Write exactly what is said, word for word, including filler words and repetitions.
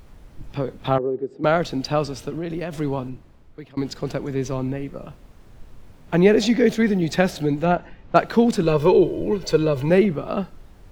The parable of the Good Samaritan tells us that really everyone we come into contact with is our neighbour. And yet as you go through the New Testament, that, that call to love all, to love neighbour,